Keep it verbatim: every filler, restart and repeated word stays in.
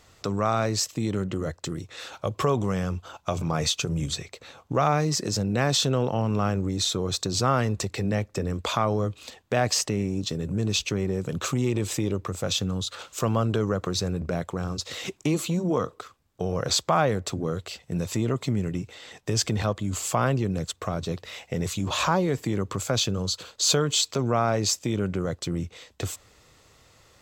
the Rise Theater Directory, a program of Maestro Music. Rise is a national online resource designed to connect and empower backstage and administrative and creative theater professionals from underrepresented backgrounds. If you work or aspire to work in the theater community, this can help you find your next project. And if you hire theater professionals, search the Rise Theater Directory to